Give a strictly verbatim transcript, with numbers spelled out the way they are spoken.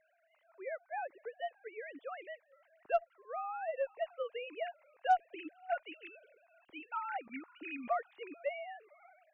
We are proud to present for your enjoyment the pride of Pennsylvania, the Beast of the East, the I U P Marching Band.